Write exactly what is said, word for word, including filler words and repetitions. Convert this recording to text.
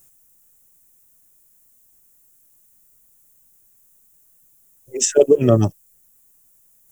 Mi sa donna no.